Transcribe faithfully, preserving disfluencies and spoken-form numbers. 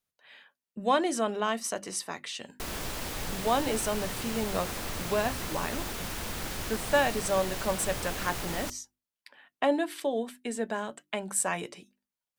One is on life satisfaction. One is on the feeling of worthwhile. The third is on the concept of happiness. And the fourth is about anxiety.